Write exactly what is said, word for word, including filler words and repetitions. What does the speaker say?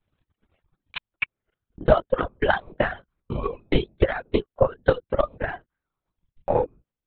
Dotro Blangga, Mubijra Biko Dotrongga, Om